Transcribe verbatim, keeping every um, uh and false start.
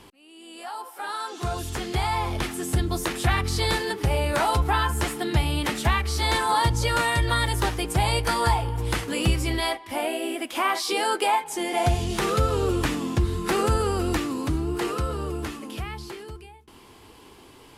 We go from gross to net, it's a simple subtraction. The payroll process, the main attraction. What you earn minus what they take away leaves you net pay, the cash you get today. Ooh.